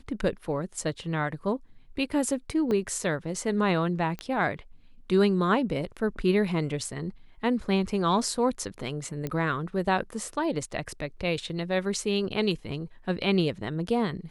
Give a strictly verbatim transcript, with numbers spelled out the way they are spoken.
to put forth such an article because of two weeks' service in my own backyard, doing my bit for Peter Henderson and planting all sorts of things in the ground without the slightest expectation of ever seeing anything of any of them again.